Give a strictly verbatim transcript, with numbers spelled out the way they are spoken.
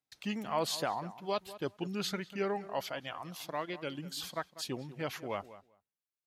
ging aus der Antwort der Bundesregierung auf eine Anfrage der Linksfraktion hervor.